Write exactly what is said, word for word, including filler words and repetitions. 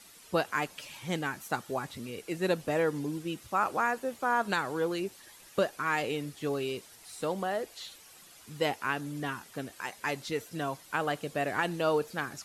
but I cannot stop watching it. Is it a better movie plot-wise than Five? Not really, but I enjoy it so much that I'm not gonna, I, I just know I like it better. I know it's not as